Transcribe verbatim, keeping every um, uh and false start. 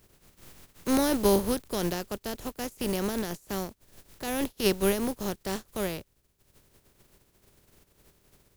মই বহুত কন্দা-কটা থকা চিনেমা নাচাওঁ কাৰণ সেইবোৰে মোক হতাশ কৰে।